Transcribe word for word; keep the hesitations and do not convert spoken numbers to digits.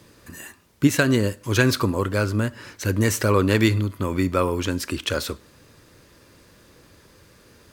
Písanie o ženskom orgazme sa dnes stalo nevyhnutnou výbavou ženských časov.